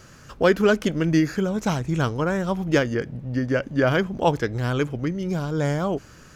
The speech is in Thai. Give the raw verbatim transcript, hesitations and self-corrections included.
ไว้ธุรกิจมันดีขึ้นแล้วจ่ายทีหลังก็ได้ครับผมอย่าอย่าอย่าอย่าอย่าให้ผมออกจากงานเลยผมไม่มีงานแล้ว